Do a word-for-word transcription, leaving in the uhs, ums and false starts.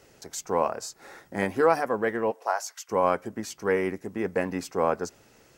straws. And here I have a regular plastic straw. It could be straight, it could be a bendy straw. It doesn't